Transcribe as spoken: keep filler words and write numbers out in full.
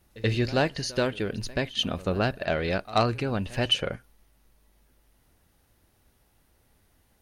If you'd like to start your inspection of the lab area, I'll go and fetch her.